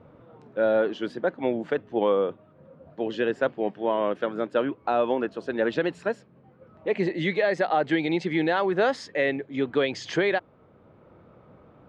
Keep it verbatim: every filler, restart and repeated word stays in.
Heu, je sais pas comment vous faites pour, heu, pour gérer ça, pour pouvoir faire vos interviews avant d'être sur scène. Il y avait jamais de stress? Yeah, because you guys are doing an interview now with us and you're going straight up